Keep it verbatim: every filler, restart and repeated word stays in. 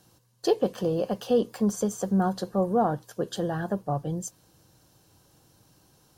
Typically, a cake consists of multiple rods which allow the bobbins